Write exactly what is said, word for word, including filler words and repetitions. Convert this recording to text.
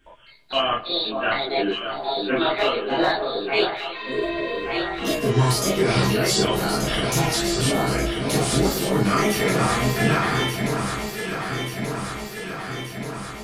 Uh, must get out yourself. four four nine nine nine